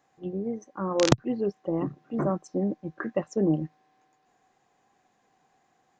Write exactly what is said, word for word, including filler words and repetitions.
L'église a un rôle plus austère, plus intime et plus personnel.